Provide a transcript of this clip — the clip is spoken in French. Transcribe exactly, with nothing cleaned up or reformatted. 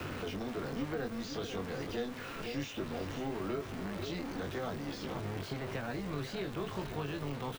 de la nouvelle administration américaine justement pour le multilatéralisme. Le multilatéralisme, mais aussi d'autres projets donc, dans